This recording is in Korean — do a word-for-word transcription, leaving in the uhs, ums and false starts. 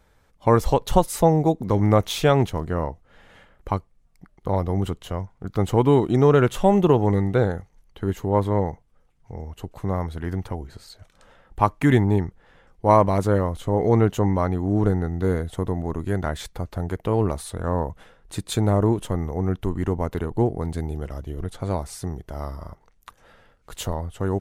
헐 서, 첫 선곡 넘나 취향 저격. 박, 아, 너무 좋죠. 일단 저도 이 노래를 처음 들어보는데 되게 좋아서 어, 좋구나 하면서 리듬 타고 있었어요. 박규리님, 와 맞아요. 저 오늘 좀 많이 우울했는데 저도 모르게 날씨 탓한 게 떠올랐어요. 지친 하루 전 오늘 또 위로받으려고 원재님의 라디오를 찾아왔습니다. 그쵸. 저희